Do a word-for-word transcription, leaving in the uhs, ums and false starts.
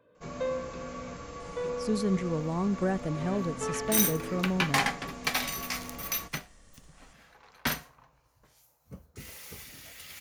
Susan drew a long breath and held it suspended for a moment.